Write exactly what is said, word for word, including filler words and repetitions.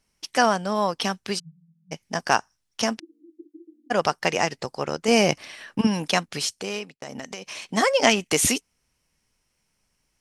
氷川のキャンプ場で、なんか、キャンプ場ばっかりあるところで、うん、キャンプして、みたいな。で、何がいいってスイ